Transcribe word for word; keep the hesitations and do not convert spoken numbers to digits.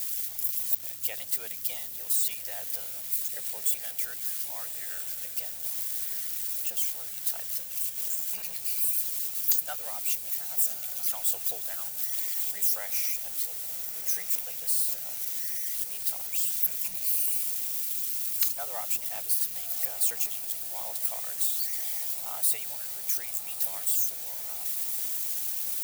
uh, get into it again, you'll see that the airports you entered are there again, just where you typed them. Another option we have, and you can also pull down, refresh, to retrieve the latest uh, N I T A Rs. Another option you have is to make uh, searches using wildcards. Uh, say you wanted to retrieve M E T A Rs for uh,